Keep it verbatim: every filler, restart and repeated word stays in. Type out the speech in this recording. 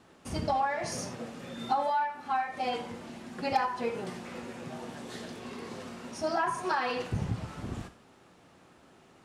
Visitors, a warm-hearted good afternoon. So last night,